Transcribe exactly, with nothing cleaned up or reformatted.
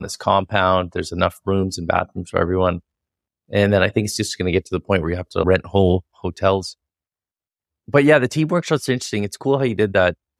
this compound. There's enough rooms and bathrooms for everyone. And then I think it's just going to get to the point where you have to rent whole hotels. But yeah, the team workshops are interesting. It's cool how you did that.